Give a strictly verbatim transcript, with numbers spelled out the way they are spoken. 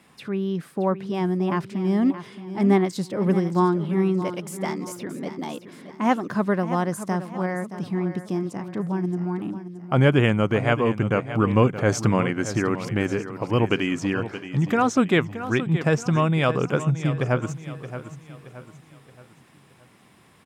three, four p.m. in the afternoon, and then it's just a really long hearing that extends through midnight. I haven't covered a lot of stuff where the hearing begins after one in the morning. On the other hand, though, they have opened up remote testimony this year, which has made it a little bit easier. And you can also give written testimony, although it doesn't seem to have this...